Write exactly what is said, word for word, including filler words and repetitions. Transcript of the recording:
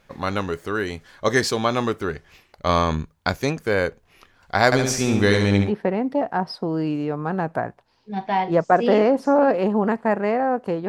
My number three. Okay, so my number three. Um, I think that I haven't seen very many. Diferente a su idioma natal. Natal. Y aparte sí. de eso, es una carrera que ellos